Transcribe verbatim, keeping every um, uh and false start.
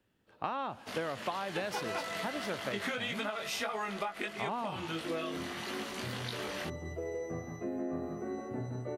Ah, there are five S's. How does her face? You could even have it showering back into your ah. pond as well.